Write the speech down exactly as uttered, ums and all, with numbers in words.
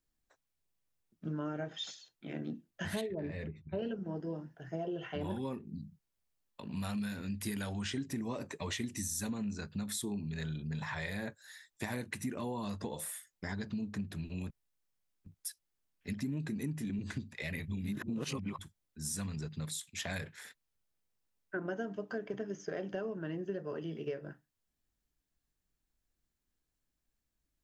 ما اعرفش يعني، مش تخيل. عارف. تخيل الموضوع، تخيل ما الحياة. هو ما, ما انت لو شلت الوقت او شلت الزمن ذات نفسه من ال... من الحياة، في حاجات كتير قوي هتقف، في حاجات ممكن تموت. انت ممكن، انت اللي ممكن يعني نشرب الزمن ذات نفسه، مش عارف. عامة نفكر كده في السؤال ده، وما ننزل بقولي الإجابة.